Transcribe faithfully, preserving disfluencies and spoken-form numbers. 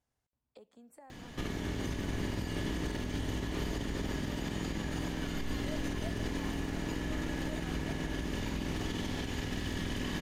Ekintza